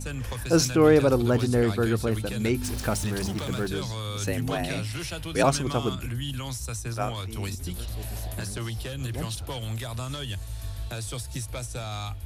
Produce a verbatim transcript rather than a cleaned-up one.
a story about a legendary burger place that makes its customers eat the burgers the same way. We also will talk with lui lance sa saison touristique ce week-end et puis en sport on garde un œil sur ce qui se passe à